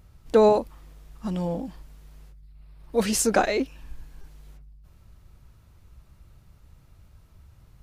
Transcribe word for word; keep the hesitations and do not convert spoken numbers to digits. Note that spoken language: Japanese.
とあのオフィス街